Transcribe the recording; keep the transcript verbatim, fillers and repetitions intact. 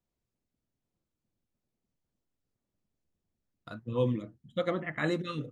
اديهم لك، مش فاكر بيضحك عليه بقى.